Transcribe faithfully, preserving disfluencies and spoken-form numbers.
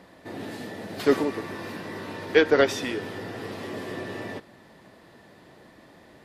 Все круто. Это Россия.